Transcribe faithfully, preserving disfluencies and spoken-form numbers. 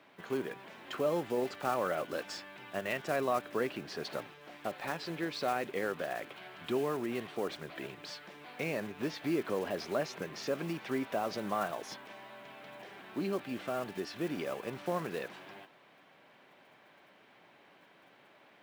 Included twelve volt power outlets, an anti-lock braking system, a passenger side airbag, door reinforcement beams, and this vehicle has less than seventy-three thousand miles. We hope you found this video informative.